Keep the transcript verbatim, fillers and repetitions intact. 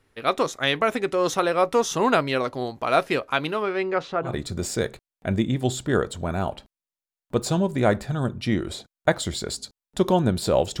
Alegatos. A mí me parece que todos los alegatos son una mierda como un palacio. A mí no me vengas a... to the sick, and the evil spirits went out. But some of the itinerant Jews, exorcists, took on themselves to